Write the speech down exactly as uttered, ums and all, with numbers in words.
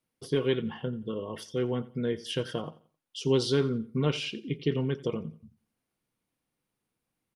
Tiɣil Mḥend ɣef tɣiwant n Ayt Cafa s wazal n tnac ikilumitren.